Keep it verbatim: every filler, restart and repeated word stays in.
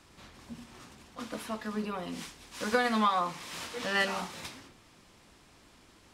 What the fuck are we doing? We're going to the mall. And then